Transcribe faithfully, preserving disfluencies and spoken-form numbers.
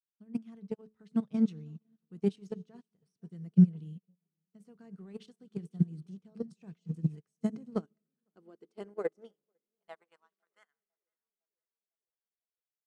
learning how to deal with personal injury, with issues of justice within the community. And so God graciously gives them these detailed instructions and this extended look of what the ten words mean in everyday life for them.